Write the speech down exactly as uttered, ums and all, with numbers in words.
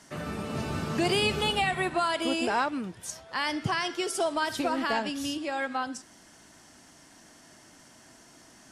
Good evening, everybody. Guten Abend. And thank you so much Vielen for having Dank. me here amongst